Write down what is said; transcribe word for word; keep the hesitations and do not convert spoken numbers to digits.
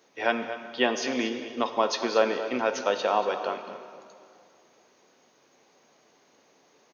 Herrn Giansili nochmals für seine inhaltsreiche Arbeit danken.